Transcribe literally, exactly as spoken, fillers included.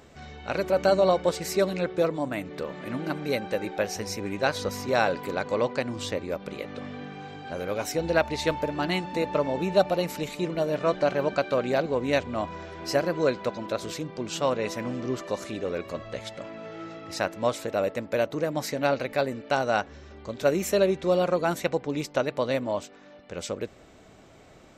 Ha retratado a la oposición en el peor momento, en un ambiente de hipersensibilidad social que la coloca en un serio aprieto. La derogación de la prisión permanente, promovida para infligir una derrota revocatoria al gobierno, se ha revuelto contra sus impulsores en un brusco giro del contexto. Esa atmósfera de temperatura emocional recalentada contradice la habitual arrogancia populista de Podemos, pero sobre